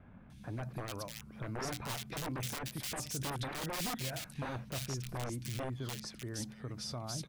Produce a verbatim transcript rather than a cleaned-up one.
And that's my role. So my part isn't the fancy stuff to do with the algorithm. Yeah. My stuff is the user experience sort of side.